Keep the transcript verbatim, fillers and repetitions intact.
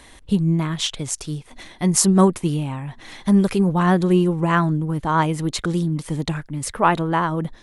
He gnashed his teeth, and smote the air, and looking wildly round with eyes which gleamed through the darkness, cried aloud,